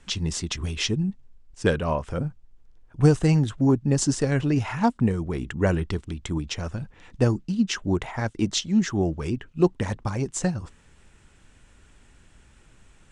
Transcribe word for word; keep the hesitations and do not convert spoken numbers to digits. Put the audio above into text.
fortunate situation," said Arthur, "where things would necessarily have no weight relatively to each other, though each would have its usual weight looked at by itself."